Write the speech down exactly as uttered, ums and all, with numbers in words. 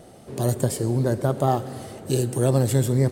Para esta segunda etapa, el Programa de Naciones Unidas